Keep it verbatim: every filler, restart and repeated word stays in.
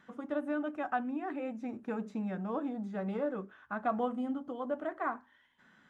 Eu fui trazendo aqui, a minha rede que eu tinha no Rio de Janeiro, acabou vindo toda para cá.